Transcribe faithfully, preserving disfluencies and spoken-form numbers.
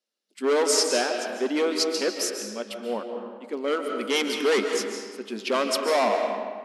Drills, stats, videos, tips, and much more. You can learn from the game's greats, such as John Sproul,